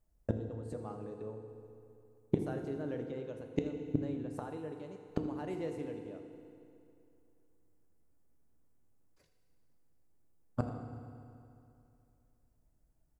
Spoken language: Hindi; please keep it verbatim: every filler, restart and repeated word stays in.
नहीं तो मुझसे मांग लेते हो। ये सारी चीज़ ना लड़कियाँ ही कर सकती है। नहीं, सारी लड़कियाँ नहीं, तुम्हारी जैसी लड़कियाँ। हाँ